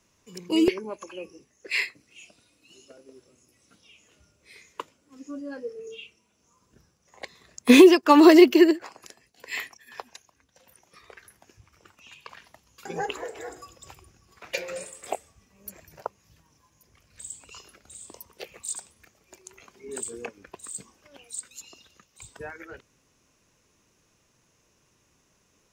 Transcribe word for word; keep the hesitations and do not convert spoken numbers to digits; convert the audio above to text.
जो कम हो जाए क्या